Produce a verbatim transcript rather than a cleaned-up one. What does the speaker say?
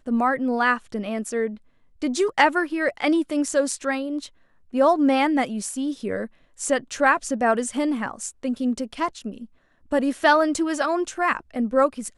The marten laughed and answered, "Did you ever hear anything so strange? The old man that you see here set traps about his hen house, thinking to catch me, but he fell into his own trap and broke his